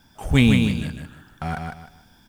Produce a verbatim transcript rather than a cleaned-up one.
Queen. Uh,